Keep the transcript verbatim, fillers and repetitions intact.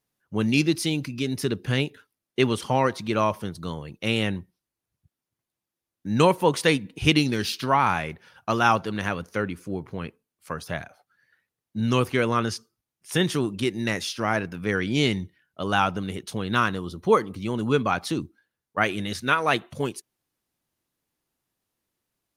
When neither team could get into the paint, it was hard to get offense going. And Norfolk State hitting their stride allowed them to have a thirty-four point first half. North Carolina Central getting that stride at the very end allowed them to hit twenty-nine. It was important because you only win by two, right? And it's not like points